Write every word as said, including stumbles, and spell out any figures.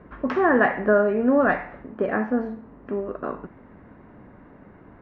okay lah like the you know like they ask us do um